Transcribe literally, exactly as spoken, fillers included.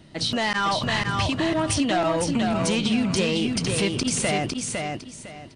Now, now people want to know, did you date fifty cent?